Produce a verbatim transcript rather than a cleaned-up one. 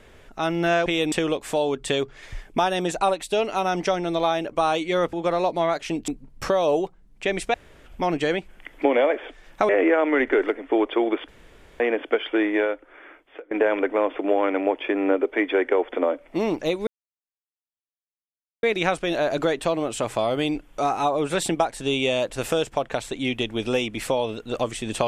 and uh, to look forward to. My name is Alex Dunn, and I'm joined on the line by Europe. We've got a lot more action. Pro, Jamie Spence. Morning, Jamie. Morning, Alex. How yeah, yeah, I'm really good. Looking forward to all the Spain, especially uh, sitting down with a glass of wine and watching uh, the P G A Golf tonight. Mm, it really has been a great tournament so far. I mean, I was listening back to the uh, to the first podcast that you did with Lee before, the, obviously, the tournament.